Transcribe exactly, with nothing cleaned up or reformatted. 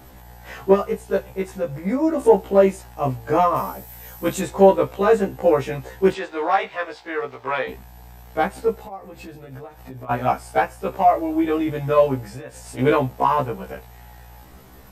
Well, it's the, it's the beautiful place of God, which is called the pleasant portion, which is the right hemisphere of the brain. That's the part which is neglected by us. That's the part where we don't even know exists. We don't bother with it.